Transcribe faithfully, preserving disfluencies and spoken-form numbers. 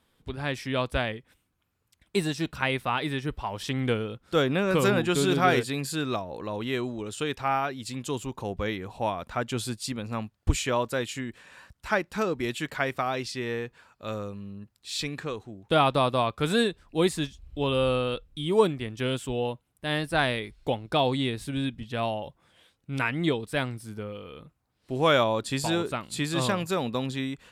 不太需要再一直去开发，一直去跑新的。对，那个真的就是他已经是老对对对老业务了，所以他已经做出口碑的话，他就是基本上不需要再去太特别去开发一些嗯新客户。对啊，对啊，对啊。可是我一直我的疑问点就是说，但是在广告业是不是比较难有这样子的？不会哦，其实其实像这种东西，嗯、